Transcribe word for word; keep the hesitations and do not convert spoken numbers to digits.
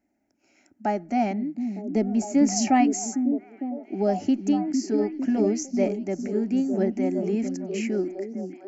By then, the missile strikes were hitting so close that the building where they lived shook.